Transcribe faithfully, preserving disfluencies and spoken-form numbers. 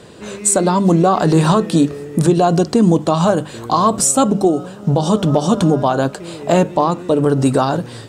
सलामुल्लाह अलैहा की विलादत मुताहर आप सब को बहुत बहुत मुबारक। ए पाक परवरदिगार,